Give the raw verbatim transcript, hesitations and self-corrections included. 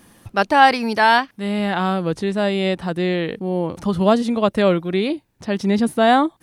마타하리입니다. 네, 아 며칠 사이에 다들 뭐 더 좋아지신 것 같아요. 얼굴이. 잘 지내셨어요?